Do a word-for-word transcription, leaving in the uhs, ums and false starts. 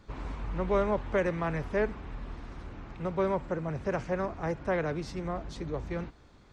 No podemos permanecer, no podemos permanecer ajenos a esta gravísima situación.